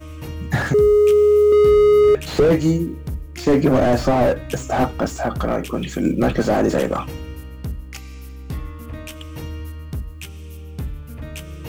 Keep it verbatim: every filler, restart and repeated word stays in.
شاقي شاقي صار استحق استحق انه يكون في المركز عالي زي ده.